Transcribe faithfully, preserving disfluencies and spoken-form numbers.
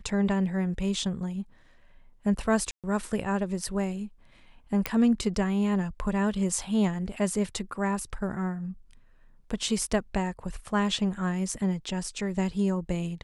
turned on her impatiently and thrust her roughly out of his way, and coming to Diana, put out his hand as if to grasp her arm. But she stepped back with flashing eyes and a gesture that he obeyed.